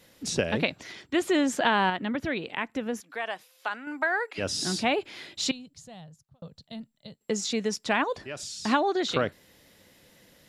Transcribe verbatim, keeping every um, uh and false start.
Say. Okay. This is uh, number three, activist Greta Thunberg. Yes. Okay. She says, quote, and is she this child? Yes. How old is she? Correct.